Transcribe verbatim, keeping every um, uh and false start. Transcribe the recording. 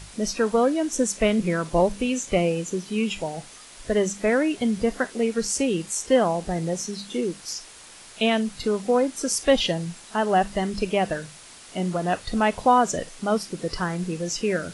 Mister Williams has been here both these days as usual, but is very indifferently received still by Missus Jewkes, and, to avoid suspicion, I left them together, and went up to my closet most of the time he was here.